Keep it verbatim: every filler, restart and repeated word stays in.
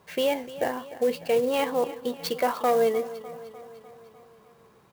fiesta, whisky añejo y chicas jóvenes.